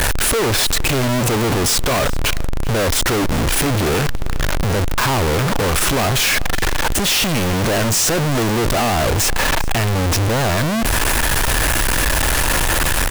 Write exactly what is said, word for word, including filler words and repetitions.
First came the little start, the straightened figure, the pallor or flush, the shamed and suddenly lit eyes, and then...